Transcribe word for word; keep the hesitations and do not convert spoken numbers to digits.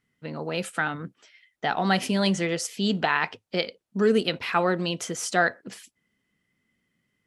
away from that, all my feelings are just feedback. It really empowered me to start f-